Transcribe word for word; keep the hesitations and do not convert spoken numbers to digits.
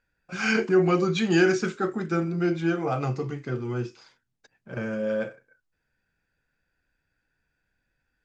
Eu mando o dinheiro e você fica cuidando do meu dinheiro lá. Não, tô brincando, mas é,